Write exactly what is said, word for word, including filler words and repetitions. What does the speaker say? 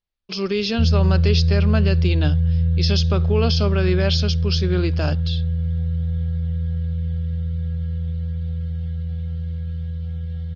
els orígens del mateix terme llatina i s'especula sobre diverses possibilitats.